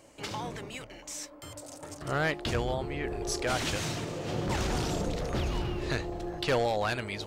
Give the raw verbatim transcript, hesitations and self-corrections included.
All the mutants. Alright, kill all mutants. Gotcha. Kill all enemies.